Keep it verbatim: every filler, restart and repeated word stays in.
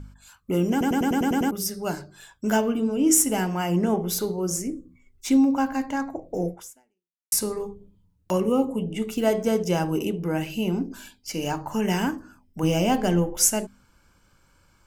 lwenakuzibwa nga buli muyisiraamu alina obusobozi kimukakatako okusala ebisolo olw'okujjukira jjajjaabwe Ibrahim kye yakola bwe yayagala okusala